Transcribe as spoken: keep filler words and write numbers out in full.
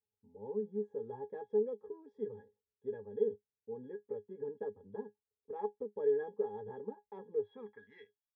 म यी सल्लाहकारसँग खुसी भएँ किनभने उनले प्रति घन्टा भन्दा प्राप्त परिणामको आधारमा आफ्नो शुल्क लिए।